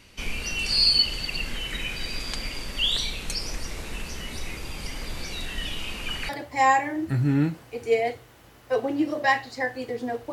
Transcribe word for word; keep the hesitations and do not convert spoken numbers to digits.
Pattern, mm-hmm. It did, but when you go back to Turkey, there's no